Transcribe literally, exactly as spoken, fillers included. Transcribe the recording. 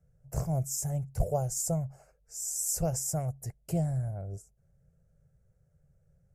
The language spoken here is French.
trente-cinq trois cent soixante-quinze.